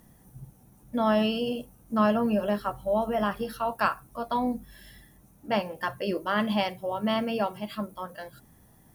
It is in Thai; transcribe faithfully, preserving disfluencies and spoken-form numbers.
น้อย น้อยลงเยอะเลยค่ะ เพราะว่าเวลาที่เข้ากะก็ต้องแบ่งกลับไปอยู่บ้านแทน เพราะว่าแม่ไม่ยอมให้ทำตอนกลาง ค